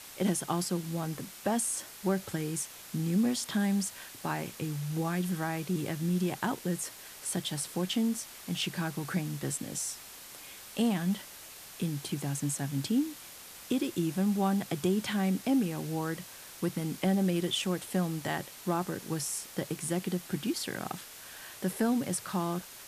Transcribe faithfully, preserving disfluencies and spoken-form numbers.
It has also won the Best Workplace numerous times by a wide variety of media outlets such as Fortune's and Chicago Crane Business. And in two thousand seventeen, it even won a Daytime Emmy Award with an animated short film that Robert was the executive producer of. The film is called